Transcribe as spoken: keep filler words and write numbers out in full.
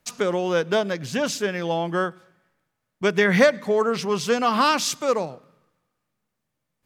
hospital that doesn't exist any longer, but their headquarters was in a hospital.